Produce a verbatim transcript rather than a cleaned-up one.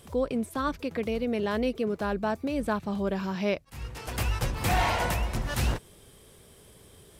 को इंसाफ के कटोरे में लाने के मुतालबात में इजाफा हो रहा है।